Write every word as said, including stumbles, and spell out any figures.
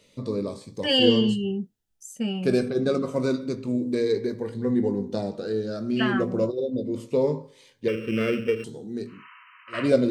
tanto de la situación, Sí, que sí, depende a lo mejor de, de tu, de, de, por ejemplo, mi voluntad. Eh, a mí lo claro. probé, me gustó y al final, pues, me- la vida me